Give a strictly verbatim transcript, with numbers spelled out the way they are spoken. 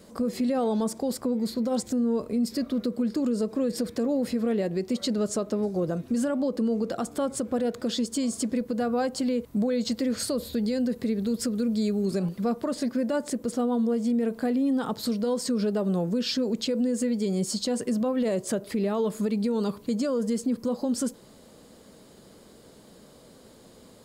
Филиала Московского государственного института культуры закроется второго февраля две тысячи двадцатого года. Без работы могут остаться порядка шестидесяти преподавателей, более четырёхсот студентов переведутся в другие вузы. Вопрос ликвидации, по словам Владимира Калинина, обсуждался уже давно. Высшие учебные заведения сейчас избавляются от филиалов в регионах. И дело здесь не в плохом состоянии.